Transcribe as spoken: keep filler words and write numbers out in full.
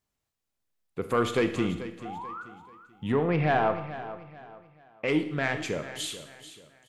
The first eighteen. You only have eight matchups